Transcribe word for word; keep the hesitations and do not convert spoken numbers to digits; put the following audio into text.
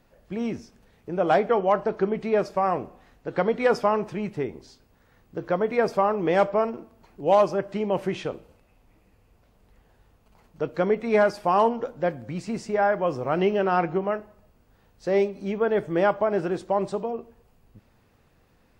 Please, in the light of what the committee has found, the committee has found three things. The committee has found Meyyappan was a team official. The committee has found that B C C I was running an argument saying even if Meyyappan is responsible,